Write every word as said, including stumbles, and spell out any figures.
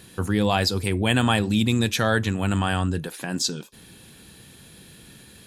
realize, okay, when am I leading the charge and when am I on the defensive?